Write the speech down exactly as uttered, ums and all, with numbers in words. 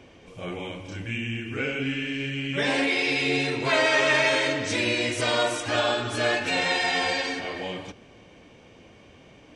I want to be ready, ready when Jesus comes again.